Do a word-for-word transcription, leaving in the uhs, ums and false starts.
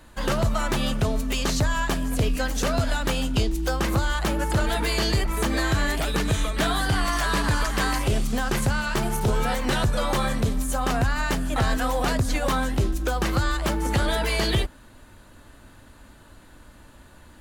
Over me, don't be shy. Take control of me, get the vibe. It's gonna be lit tonight. No lie, hypnotized. Pull another one, it's alright. I know what you want, get the vibe. It's gonna be lit.